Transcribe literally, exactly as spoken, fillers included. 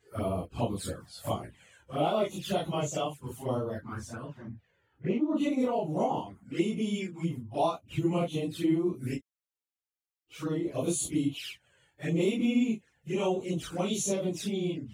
uh, public service. Fine. But I like to check myself before I wreck myself. And maybe we're getting it all wrong. Maybe we've bought too much into the tree of a speech. And maybe, you know, in twenty seventeen,